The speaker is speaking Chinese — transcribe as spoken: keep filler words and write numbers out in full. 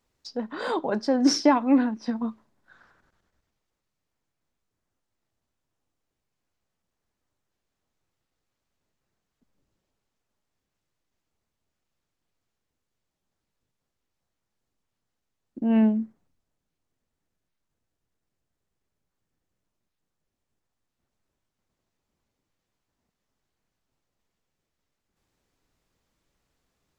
是我真香了就。嗯